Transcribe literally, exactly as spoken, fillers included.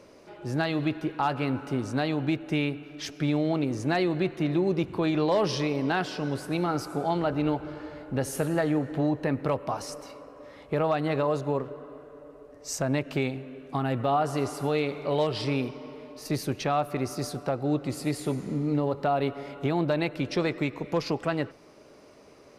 Znaju biti agenti, znaju biti špijuni, znaju biti ljudi koji lože našu muslimansku omladinu da srljaju putem propasti. Jer ovaj njega Ozgur sa neke onaj baze svoje loži, svi su čafiri, svi su taguti, svi su novotari i onda neki čovjek koji pošao klanjati